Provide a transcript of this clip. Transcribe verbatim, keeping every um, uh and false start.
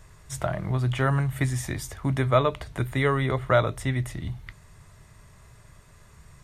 Einstein was a German physicist who developed the theory of relativity.